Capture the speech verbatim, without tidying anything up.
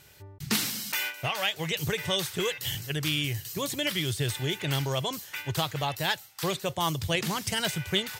All right, we're getting pretty close to it. Going to be doing some interviews this week, a number of them. We'll talk about that. First up on the plate, Montana Supreme